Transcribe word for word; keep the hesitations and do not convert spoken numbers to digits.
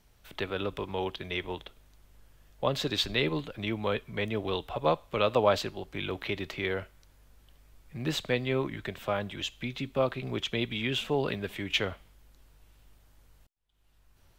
developer mode enabled. Once it is enabled, a new menu will pop up, but otherwise it will be located here. In this menu you can find U S B debugging, which may be useful in the future.